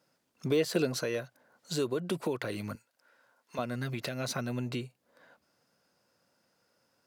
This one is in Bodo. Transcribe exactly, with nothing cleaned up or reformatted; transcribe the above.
बे सोलोंसाया जोबोद दुखुआव थायोमोन, मानोना बिथाङा सानोमोन दि